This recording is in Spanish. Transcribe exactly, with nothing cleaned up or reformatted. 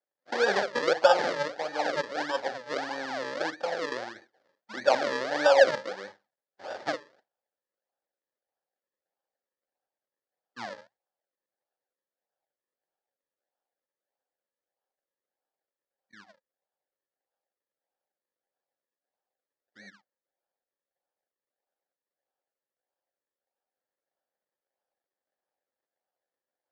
Sí, yo estaba poniendo una posición muy lista y, y también en un lado del P D.